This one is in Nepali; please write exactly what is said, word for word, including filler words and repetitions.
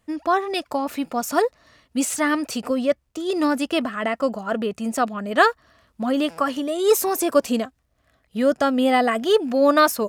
पर्ने कफी पसल विश्रामथीको यति नजिकै भाडाको घर भेटिन्छ भनेर मैले कहिल्यै सोचेको थिइनँ। यो त मेरा लागि बोनस हो!